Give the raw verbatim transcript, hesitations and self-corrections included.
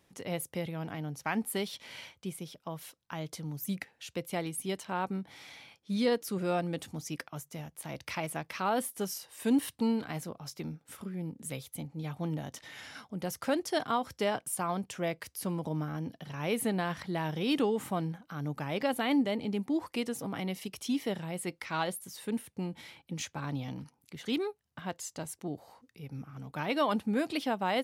Hesperion einundzwanzig, die sich auf alte Musik spezialisiert haben. Hier zu hören mit Musik aus der Zeit Kaiser Karls des Fünften, also aus dem frühen sechzehnten Jahrhundert. Und das könnte auch der Soundtrack zum Roman Reise nach Laredo von Arno Geiger sein, denn in dem Buch geht es um eine fiktive Reise Karls des Fünften in Spanien. Geschrieben hat das Buch eben Arno Geiger und möglicherweise